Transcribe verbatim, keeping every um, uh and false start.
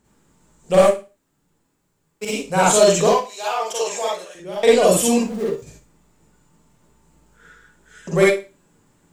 Donc, now so you go, y'all told you want to, you know, soon break.